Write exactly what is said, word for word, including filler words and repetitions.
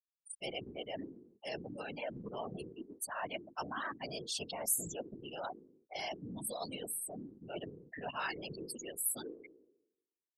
Verebilirim. Eee, bu böyle brownie gibi bir tarif ama, hani, şekersiz yapılıyor. Eee, muzu alıyorsun, böyle püre hâline getiriyorsun.